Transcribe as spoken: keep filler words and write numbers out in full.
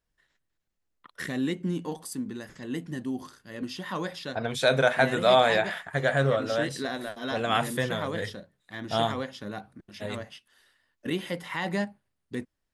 خلتني اقسم بالله خلتني ادوخ. هي مش ريحه وحشه، انا مش قادر هي احدد، ريحه اه هي حاجه. حاجه حلوه هي ولا مش ري... وحشه لا لا لا، ولا ما هي مش معفنه ريحه ولا ايه؟ وحشه، هي مش ريحه اه. وحشه، لا مش ريحه ايوه. وحشه. ريحه حاجه